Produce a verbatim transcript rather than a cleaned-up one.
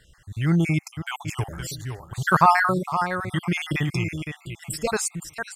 You need to build yours. When you're hiring, hiring, you need Indeed. Instead of, instead of